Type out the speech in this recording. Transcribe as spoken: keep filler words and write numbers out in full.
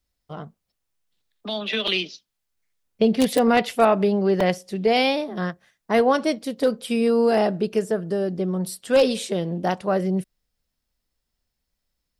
Bonjour, Lise. Thank you so much for being with us today. Uh, I wanted to talk to you uh, because of the demonstration that was in